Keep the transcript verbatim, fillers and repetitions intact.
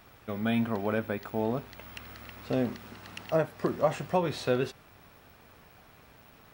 or manga or whatever they call it. So I've pr I should probably service